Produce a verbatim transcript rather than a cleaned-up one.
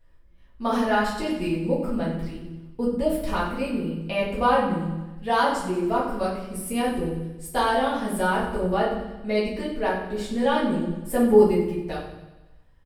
ਮਹਾਰਾਸ਼ਟਰ ਦੇ ਮੁੱਖ ਮੰਤਰੀ ਊਧਵ ਠਾਕਰੇ ਨੇ ਐਤਵਾਰ ਨੂੰ ਰਾਜ ਦੇ ਵੱਖ ਵੱਖ ਹਿੱਸਿਆਂ ਤੋਂ ਸਤਾਰਾਂ ਹਜ਼ਾਰ ਤੋਂ ਵੱਧ ਮੈਡੀਕਲ ਪ੍ਰੈਕਟੀਸ਼ਨਰਾਂ ਨੂੰ ਸੰਬੋਧਿਤ ਕੀਤਾ।